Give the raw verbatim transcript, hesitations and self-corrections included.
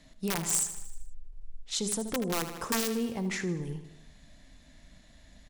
Yes. She said the word clearly and truly.